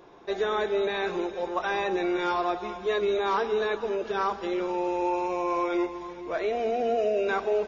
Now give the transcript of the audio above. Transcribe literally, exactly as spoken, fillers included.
جعلناه قرآنا عربيا لعلكم تعقلون وإنه